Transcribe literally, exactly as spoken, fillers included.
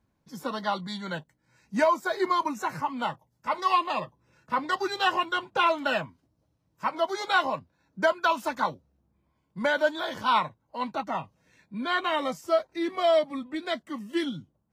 ci Sénégal bii ñu nekk yow sa immeuble sax xam naa ko xam nga wax naa la ko xam nga bu ñu neexoon dem taal ndeyam xam nga bu ñu neexoon dem dal sa kaw mais dañ lay xaar on t'attend nee naa la sa immeuble bi nekk ville